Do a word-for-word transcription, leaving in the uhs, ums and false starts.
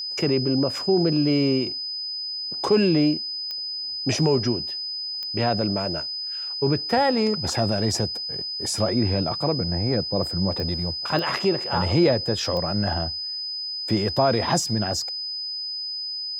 بالمفهوم اللي كلي مش موجود بهذا المعنى، وبالتالي بس هذا ليست إسرائيل هي الأقرب، أن هي الطرف المعتدي اليوم. خل أحكي لك آه. يعني هي تشعر أنها في إطار حسم عسكري